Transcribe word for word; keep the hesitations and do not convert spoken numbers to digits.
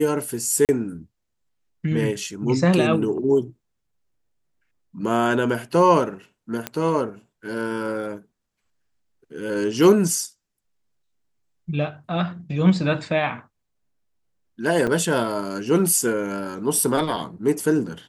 صغير في السن. امم ماشي، دي سهلة ممكن قوي. نقول. ما انا محتار محتار آه آه جونز. لا، جونس ده دفاع. لا يا باشا، جونز آه نص ملعب، ميد فيلدر.